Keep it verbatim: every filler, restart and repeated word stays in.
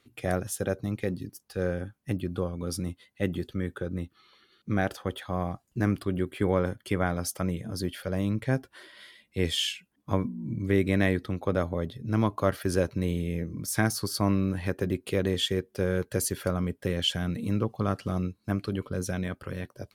akikkel szeretnénk együtt, együtt dolgozni, együtt működni. Mert hogyha nem tudjuk jól kiválasztani az ügyfeleinket, és a végén eljutunk oda, hogy nem akar fizetni, százhuszonhetedik kérdését teszi fel, amit teljesen indokolatlan, nem tudjuk lezárni a projektet.